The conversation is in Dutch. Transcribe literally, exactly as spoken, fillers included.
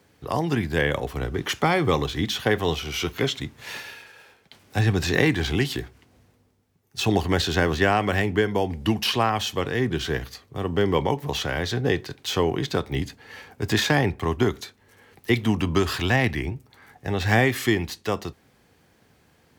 een ander idee over hebben. Ik spui wel eens iets, geef wel eens een suggestie. Hij zei, maar het is Ede, een liedje. Sommige mensen zeiden wel eens, ja, maar Henk Bemboom doet slaafs wat Ede zegt. Waarop Bemboom ook wel zei, hij zei, nee, t- zo is dat niet. Het is zijn product. Ik doe de begeleiding. En als hij vindt dat het